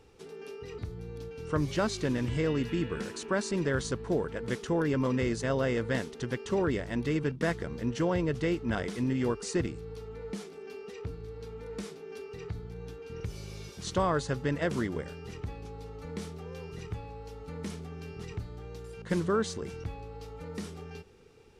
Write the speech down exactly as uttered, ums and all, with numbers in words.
From Justin and Hailey Bieber expressing their support at Victoria Monet's L A event to Victoria and David Beckham enjoying a date night in New York City. Stars have been everywhere. Conversely,